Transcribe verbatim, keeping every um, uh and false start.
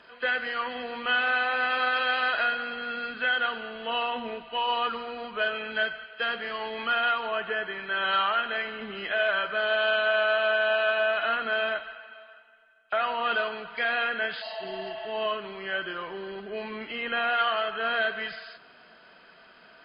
اتبعوا ما أنزل الله قالوا بل نتبع ما وجدنا عليه آباءنا أولو كان الشيطان يدعوهم إلى عذاب السعير